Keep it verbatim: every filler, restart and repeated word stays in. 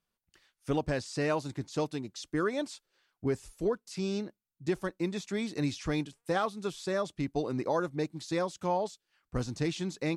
Philip has sales and consulting experience with fourteen different industries, and he's trained thousands of salespeople in the art of making sales calls, presentations, and